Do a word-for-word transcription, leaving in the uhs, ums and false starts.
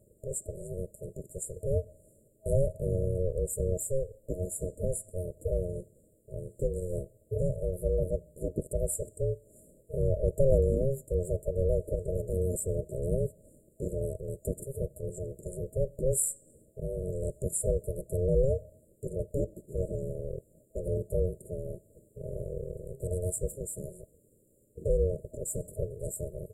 questa è una competizione e se se se questa che quindi volevo portare surtout au témoignage que les académies au cours de la dernière séance pour la technique que nous allons présenter, plus la personne qui va témoigner pour le peuple, pour l'entendre de la nation française de cette réalisation.